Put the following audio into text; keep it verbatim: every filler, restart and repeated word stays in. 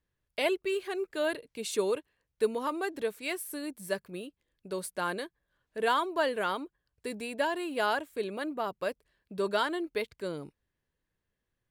L P ہن کٔر کشور تہٕ محمد رفیع یس سۭتۍ زخمی، دوستانہٕ، رام بلرام تہٕ دیدارے یار فلمَن باپتھ دُگانن پٮ۪ٹھ کٲم۔